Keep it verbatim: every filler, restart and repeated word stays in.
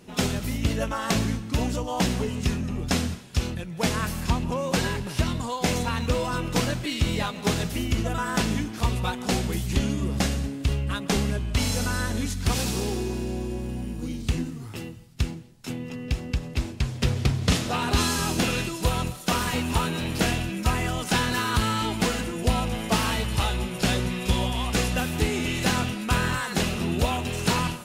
Gonna be the man who goes along with you. And when I come home, when I come home, yes, I know I'm gonna be, I'm gonna be the man who comes back home with you. I'm gonna be the man who's coming home with you. But I would walk five hundred miles and I would walk five hundred more to be the man who walks